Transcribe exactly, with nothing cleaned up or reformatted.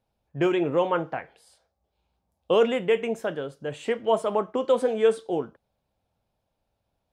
during Roman times. Early dating suggests the ship was about two thousand years old.